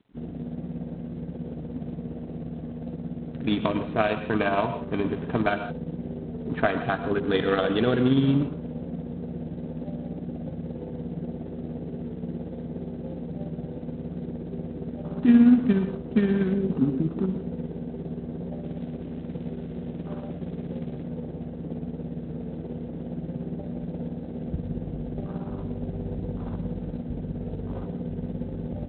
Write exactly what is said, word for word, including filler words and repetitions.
leave on the side for now, and then just come back and try and tackle it later on. You know what I mean? Do, do, do, do, do, do.